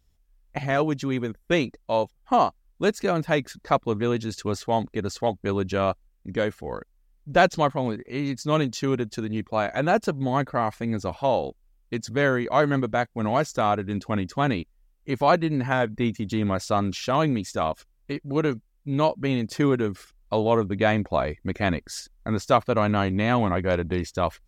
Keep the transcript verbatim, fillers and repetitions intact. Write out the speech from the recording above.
how would you even think of, huh, let's go and take a couple of villagers to a swamp, get a swamp villager, and go for it? That's my problem. It's not intuitive to the new player. And that's a Minecraft thing as a whole. It's very, I remember back when I started in twenty twenty, if I didn't have D T G, my son, showing me stuff, it would have not been intuitive, a lot of the gameplay mechanics. And the stuff that I know now when I go to do stuff